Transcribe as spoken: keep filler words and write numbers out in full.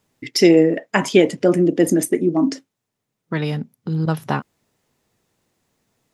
to adhere to building the business that you want. Brilliant. Love that.